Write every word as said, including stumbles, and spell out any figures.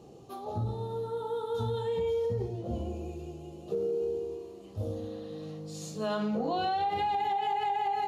Finally, somewhere